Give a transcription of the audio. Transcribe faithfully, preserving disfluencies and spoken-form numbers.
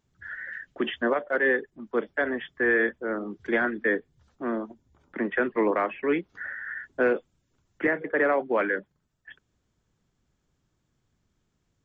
cu cineva care împărțea niște uh, pliante uh, prin centrul orașului, uh, pliante care erau goale.